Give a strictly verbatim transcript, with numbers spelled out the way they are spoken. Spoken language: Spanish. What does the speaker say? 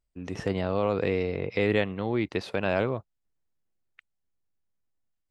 El diseñador de Adrian Newby, ¿te suena de algo?